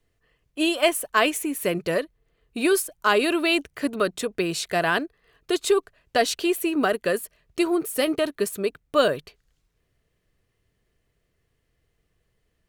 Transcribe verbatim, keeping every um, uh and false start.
E S I C centre یُس آیوروید خدمت چھُ پیش کران تہٕ چھُکھ تشخیٖصی مرکز تِہنٛدِ سینٹر قٕسمٕکۍ پٲٹھۍ۔